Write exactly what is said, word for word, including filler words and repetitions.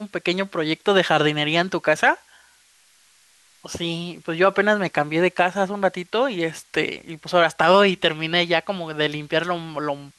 un pequeño proyecto de jardinería en tu casa? Sí, pues yo apenas me cambié de casa hace un ratito y este, y pues ahora hasta hoy terminé ya como de limpiar lo, lo